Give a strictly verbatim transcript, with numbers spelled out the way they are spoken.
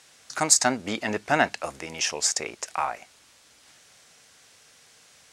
constant be independent of the initial state I.